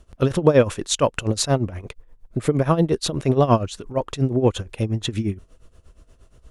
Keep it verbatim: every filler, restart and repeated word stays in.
A little way off it stopped on a sandbank, and from behind it something large that rocked in the water came into view.